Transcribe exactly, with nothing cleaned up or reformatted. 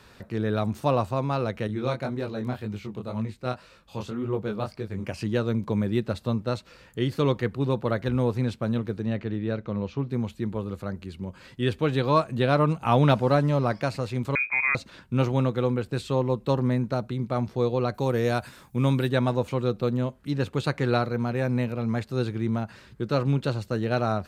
que le lanzó a la fama, la que ayudó a cambiar la imagen de su protagonista, José Luis López Vázquez, encasillado en comedietas tontas, e hizo lo que pudo por aquel nuevo cine español que tenía que lidiar con los últimos tiempos del franquismo. Y después llegó, llegaron a una por año, La casa sin fronteras, No es bueno que el hombre esté solo, Tormenta, Pim Pam Fuego, La Corea, Un hombre llamado Flor de Otoño, y después Aquelarre, Marea Negra, El maestro de esgrima y otras muchas, hasta llegar a